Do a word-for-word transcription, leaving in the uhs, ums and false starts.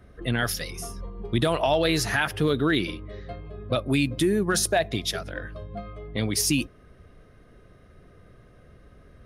in our faith. We don't always have to agree, but we do respect each other, and we see